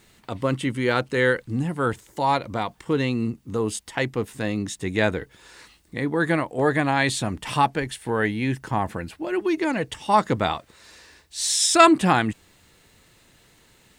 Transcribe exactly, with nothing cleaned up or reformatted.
a bunch of you out there never thought about putting those type of things together. Okay, we're going to organize some topics for a youth conference. What are we going to talk about? Sometimes